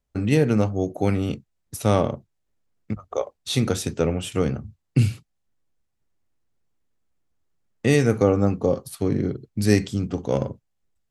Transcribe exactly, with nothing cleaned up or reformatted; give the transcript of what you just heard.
リアルな方向にさ、なんか進化していったら面白いな。ええ、だからなんかそういう税金とか、